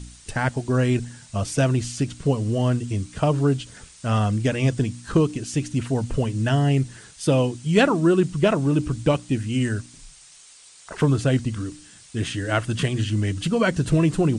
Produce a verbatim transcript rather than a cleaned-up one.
tackle grade, uh, seventy-six point one in coverage. Um, you got Anthony Cook at sixty-four point nine. So you had a really got a really productive year from the safety group this year after the changes you made. But you go back to twenty twenty-one.